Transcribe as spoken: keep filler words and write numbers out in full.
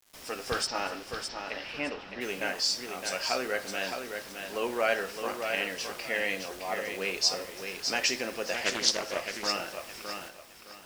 for the first time, the first time, and it handled really nice. Really um, nice. So I highly recommend, highly recommend low rider front panniers for carrying a lot of the weight. So I'm actually going to put the heavy stuff up front.